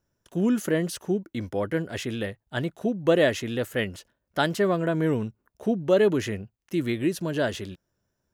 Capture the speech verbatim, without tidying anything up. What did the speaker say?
School friends खूब important आशिल्ले आनी खूब बरे आशिल्ले फ्रँड्स, तांचे वांगडा मेळून, खूब बरे भशेन, ती वेगळीच मजा आशिल्ली.